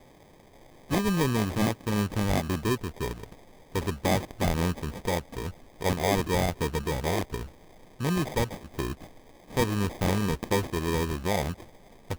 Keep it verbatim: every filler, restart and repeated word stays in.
Even when they don't maintain the data service, as a box balance instructor or an autograph of a dead author, many substitutes, putting the same as closely related rights,